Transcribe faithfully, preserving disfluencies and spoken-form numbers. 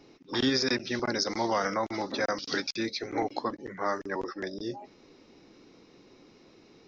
yize iby'imbonezamubano no mu bya politiki nk'uko impamyabumenyi